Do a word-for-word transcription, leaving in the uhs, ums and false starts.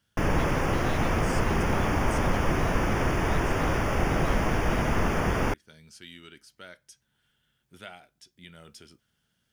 So you would expect that, you know, to